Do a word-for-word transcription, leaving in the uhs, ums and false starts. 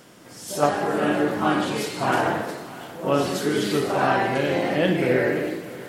suffered under Pontius Pilate, was crucified and buried,